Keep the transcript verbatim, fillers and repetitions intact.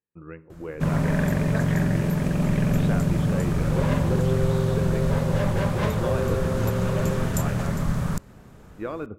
Wondering where that is. Sandy stayed there. The island of